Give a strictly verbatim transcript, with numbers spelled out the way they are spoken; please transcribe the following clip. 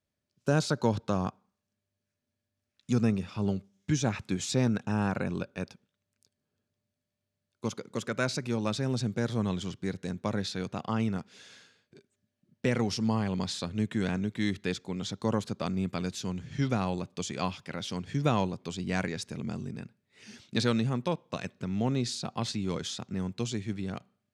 Tässä kohtaa jotenkin haluan pysähtyä sen äärelle, että koska, koska tässäkin ollaan sellaisen persoonallisuuspiirteen parissa, jota aina perusmaailmassa, nykyään, nykyyhteiskunnassa korostetaan niin paljon, että se on hyvä olla tosi ahkera, se on hyvä olla tosi järjestelmällinen. Ja se on ihan totta, että monissa asioissa ne on tosi hyviä